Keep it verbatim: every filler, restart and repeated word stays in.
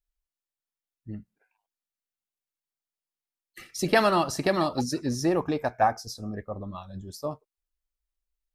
Mm. Si chiamano, si chiamano ze- zero click attacks, se non mi ricordo male, giusto?